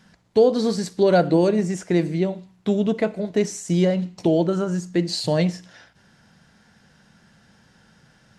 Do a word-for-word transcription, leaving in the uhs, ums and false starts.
Todos os exploradores escreviam tudo o que acontecia em todas as expedições